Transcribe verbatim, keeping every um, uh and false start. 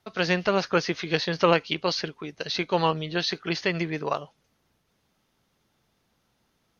Presenta les classificacions de l'equip al circuit, així com el millor ciclista individual.